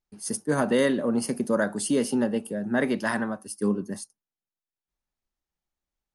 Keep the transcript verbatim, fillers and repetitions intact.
sest pühade eel on isegi tore, kui siia-sinna tekivad märgid lähenevatest jõuludest.